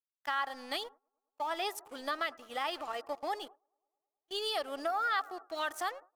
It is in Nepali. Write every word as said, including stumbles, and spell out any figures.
कारण नै कलेज खुल्नमा ढिलाइ भएको हो नि। यिनीहरू न आफू पढ्छन्